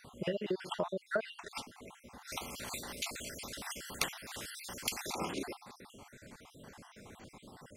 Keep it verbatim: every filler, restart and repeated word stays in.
And it was all right.